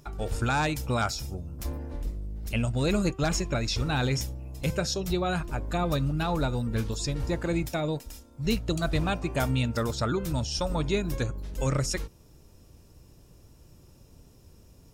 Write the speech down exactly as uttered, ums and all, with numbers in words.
Offline Classroom. En los modelos de clases tradicionales, estas son llevadas a cabo en un aula donde el docente acreditado dicta una temática mientras los alumnos son oyentes o receptores